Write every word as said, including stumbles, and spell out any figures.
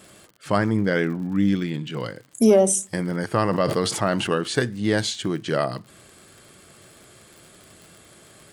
finding that I really enjoy it. Yes. And then I thought about those times where I've said yes to a job